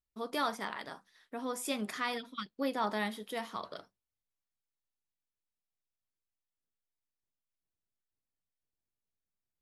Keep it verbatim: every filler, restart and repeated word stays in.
然后掉下来的，然后现开的话，味道当然是最好的。